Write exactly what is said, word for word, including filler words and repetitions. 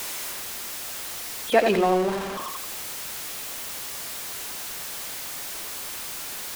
ja ilolla.